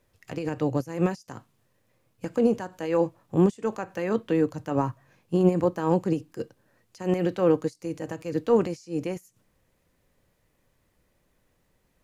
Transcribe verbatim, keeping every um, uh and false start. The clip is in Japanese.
ありがとうございました。役に立ったよ、面白かったよという方は、いいねボタンをクリック、チャンネル登録していただけると嬉しいです。